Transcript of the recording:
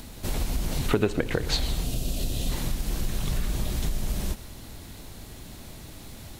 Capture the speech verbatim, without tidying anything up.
for this matrix.